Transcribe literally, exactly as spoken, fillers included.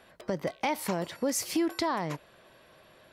but the effort was futile.